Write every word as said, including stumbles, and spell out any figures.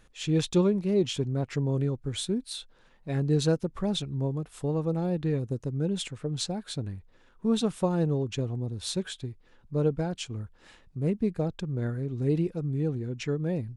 She is still engaged in matrimonial pursuits, and is at the present moment full of an idea that the minister from Saxony, who is a fine old gentleman of sixty, but a bachelor, may be got to marry Lady Amelia Germain.